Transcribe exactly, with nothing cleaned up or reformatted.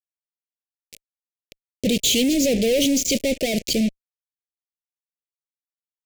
Причина задолженности по карте.